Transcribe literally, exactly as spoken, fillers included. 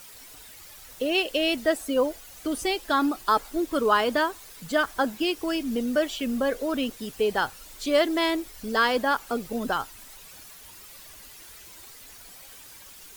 एह् एह् दस्सेओ तुसें कम्म आपूं करोआए दा जां अग्गें कोई मिंबर शिंबर होरें कीते दा चेयरमैन लाए दा अग्गों दा।